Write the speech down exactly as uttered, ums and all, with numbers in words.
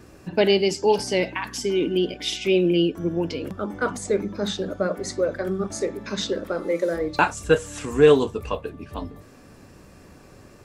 but it is also absolutely extremely rewarding. I'm absolutely passionate about this work and I'm absolutely passionate about legal aid. That's the thrill of the publicly funded.